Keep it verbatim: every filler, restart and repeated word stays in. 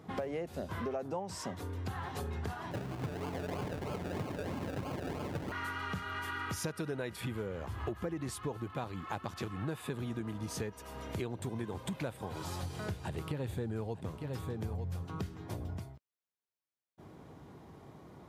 paillettes, de la danse. Saturday Night Fever, au Palais des Sports de Paris à partir du neuf février deux mille dix-sept et en tournée dans toute la France. Avec R F M et Europe un. R F M et Europe un.